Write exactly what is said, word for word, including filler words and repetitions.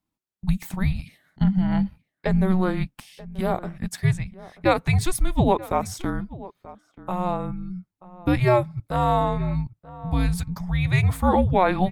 week three. Mm-hmm. And they're like, yeah, it's crazy. Yeah, things just move a lot faster. Um, but yeah, um, was grieving for a while